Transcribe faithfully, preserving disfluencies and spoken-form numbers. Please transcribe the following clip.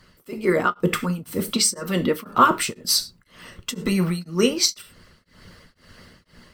figure out between fifty-seven different options to be released